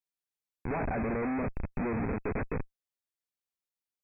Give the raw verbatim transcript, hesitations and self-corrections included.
ya adịrị mma n'obodo.